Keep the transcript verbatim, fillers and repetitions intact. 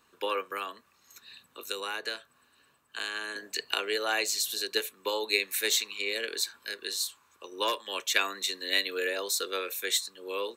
the bottom rung of the ladder, and I realised this was a different ball game fishing here. It was it was a lot more challenging than anywhere else I've ever fished in the world.